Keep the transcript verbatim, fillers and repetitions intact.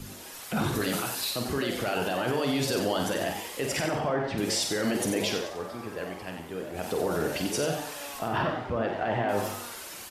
I'm pretty, I'm pretty proud of that. I've only used it once. I, it's kind of hard to experiment to make sure it's working because every time you do it, you have to order a pizza. Uh, but I have